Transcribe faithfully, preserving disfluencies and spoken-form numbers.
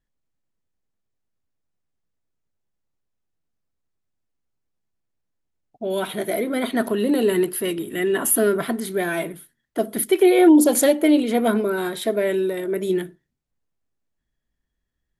هو احنا تقريبا احنا كلنا اللي هنتفاجئ، لان اصلا ما حدش بقى عارف. طب تفتكري ايه المسلسلات التانية اللي شبه ما شبه المدينة؟